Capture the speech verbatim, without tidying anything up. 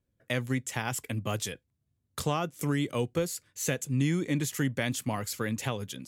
every task and budget. Claude three Opus sets new industry benchmarks for intelligence,